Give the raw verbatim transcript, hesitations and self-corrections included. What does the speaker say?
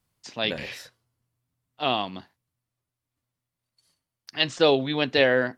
Like, nice. um, and so we went there